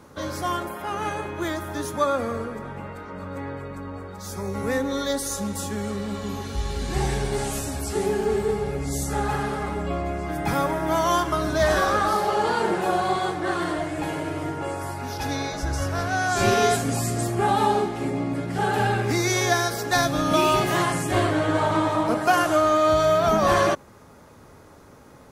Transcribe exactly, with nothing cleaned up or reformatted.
Is on fire with His word, so when listen to, when listen to the sound of power on my lips, power on my lips. Jesus has, Jesus has broken the curse. He has never lost, He has never lost a battle.